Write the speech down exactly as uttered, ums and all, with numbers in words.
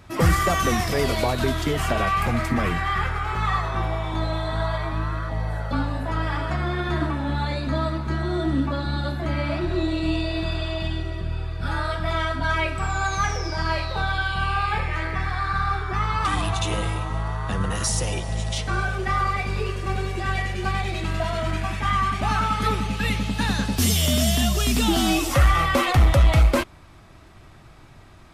Con stop đừng trade là boy đi chế xà rạc không mày.